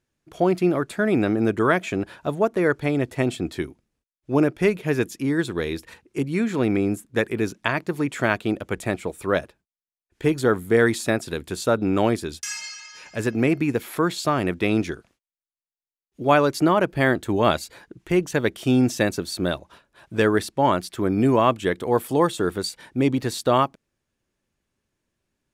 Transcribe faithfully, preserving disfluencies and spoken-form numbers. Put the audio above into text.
pointing or turning them in the direction of what they are paying attention to. When a pig has its ears raised, it usually means that it is actively tracking a potential threat. Pigs are very sensitive to sudden noises, as it may be the first sign of danger. While it's not apparent to us, pigs have a keen sense of smell. Their response to a new object or floor surface may be to stop